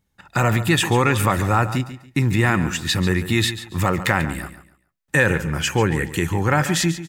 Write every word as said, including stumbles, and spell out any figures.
Αραβικές χώρες, Βαγδάτη, Ινδιάνους της Αμερικής, Βαλκάνια. Έρευνα, σχόλια και ηχογράφηση